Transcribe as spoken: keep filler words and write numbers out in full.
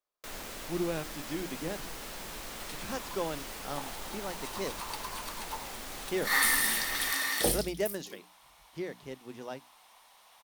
What do I have to do to get it? God's going, um, be like the kid. Here. Let me demonstrate. Here, kid, would you like